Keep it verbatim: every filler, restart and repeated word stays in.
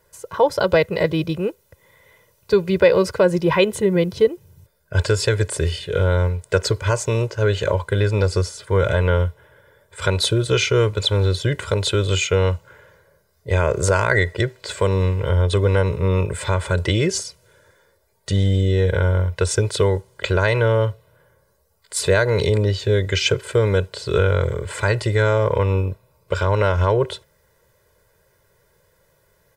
Hausarbeiten erledigen. So wie bei uns quasi die Heinzelmännchen. Ach, das ist ja witzig. Äh, dazu passend habe ich auch gelesen, dass es wohl eine französische bzw. südfranzösische ja, Sage gibt von äh, sogenannten Farfadets. Die, äh, das sind so kleine zwergenähnliche Geschöpfe mit äh, faltiger und brauner Haut.